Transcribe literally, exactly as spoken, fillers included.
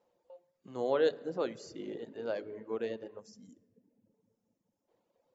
No, that, that's what you say, and then like when we go there then no see it.